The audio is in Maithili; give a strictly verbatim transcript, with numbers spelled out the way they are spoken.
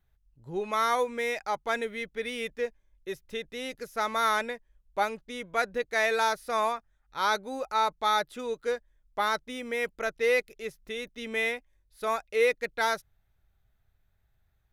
घुमावमे अपन विपरीत स्थितिक समान पंक्तिबद्ध कयलासँ आगू आ पाछूक पाँतिमे प्रत्येक स्थितिमे सँ एक टा स्थान छोड़ि देल जायत।